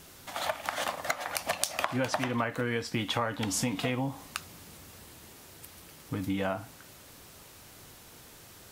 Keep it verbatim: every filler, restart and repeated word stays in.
U S B to micro U S B charge and sync cable with the uh,